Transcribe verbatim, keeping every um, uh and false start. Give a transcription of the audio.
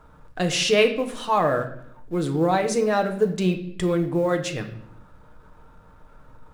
A shape of horror was rising out of the deep to engorge him.